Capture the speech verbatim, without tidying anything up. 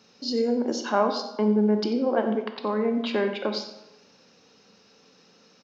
The museum is housed in the medieval and Victorian church of Saint